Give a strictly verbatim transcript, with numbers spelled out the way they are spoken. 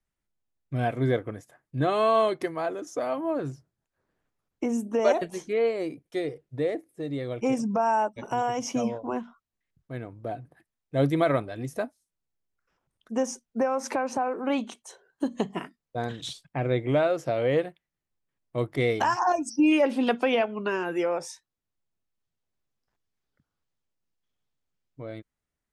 Me voy a rudear con esta. No, qué malos somos. Is Parece that? que, que dead sería igual que Is bad. como que Ay, se sí. acabó. Bueno, Bueno, bad. La última ronda, ¿lista? this, the Oscars are rigged. Están arreglados, a ver. Ok. Ay, sí, al fin le pegué a una, Dios. Bueno.